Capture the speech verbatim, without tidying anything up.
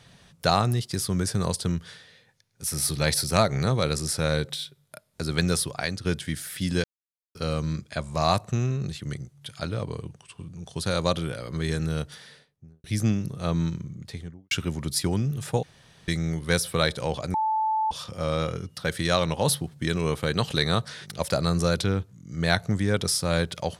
da nicht jetzt so ein bisschen aus dem, es ist so leicht zu sagen, ne? Weil das ist halt, also wenn das so eintritt, wie viele ähm, erwarten, nicht unbedingt alle, aber ein Großteil erwartet, haben wir hier eine riesen ähm, technologische Revolution vor. Deswegen wäre es vielleicht auch an äh, drei, vier Jahre noch ausprobieren oder vielleicht noch länger. Auf der anderen Seite merken wir, dass halt auch